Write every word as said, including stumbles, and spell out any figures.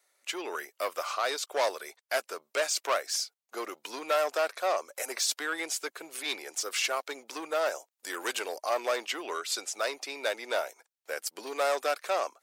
Jewelry of the highest quality at the best price. Go to Blue Nile dot com and experience the convenience of shopping Blue Nile, the original online jeweler since nineteen ninety-nine. That's Blue Nile dot com,